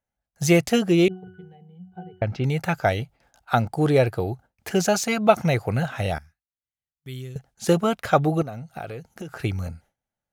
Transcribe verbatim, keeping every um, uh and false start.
जेथो गैयै हरफिन्नायनि फारिखान्थिनि थाखाय आं कुरियारखौ थोजासे बाख्नायख'नो हाया; बेयो जोबोद खाबुगोनां आरो गोख्रैमोन।